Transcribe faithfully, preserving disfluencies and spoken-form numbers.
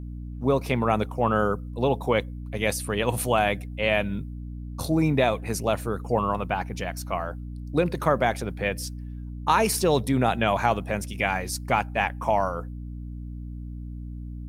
Will came around the corner a little quick, I guess, for a yellow flag, and cleaned out his left rear corner on the back of Jack's car, limped the car back to the pits. I still do not know how the Penske guys got that car